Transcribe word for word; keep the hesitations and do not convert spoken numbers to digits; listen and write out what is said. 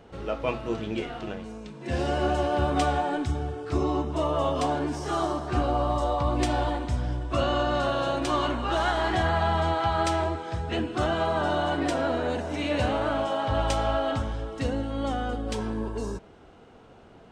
lapan puluh ringgit tunai. Temanku pohon sokongan, pengorbanan dan pengertian telah ku